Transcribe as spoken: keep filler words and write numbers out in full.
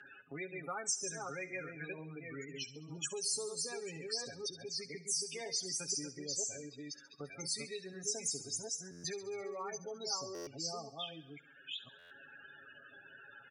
We advanced at a greater rate on the bridge, which was so very extensive that we could scarcely perceive the ascent, but proceeded in insensitiveness until we arrived on the summit.